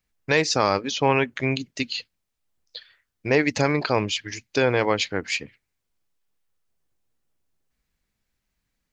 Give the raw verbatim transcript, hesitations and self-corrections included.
Neyse abi sonra gün gittik. Ne vitamin kalmış vücutta ne başka bir şey.